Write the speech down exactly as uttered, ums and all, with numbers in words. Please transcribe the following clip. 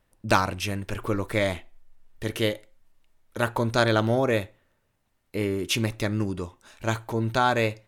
Dargen per quello che è, perché raccontare l'amore eh, ci mette a nudo, raccontare